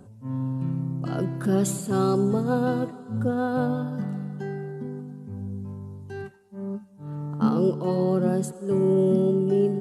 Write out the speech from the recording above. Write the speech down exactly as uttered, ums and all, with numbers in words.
Pagkasama ka, ang oras lumipas.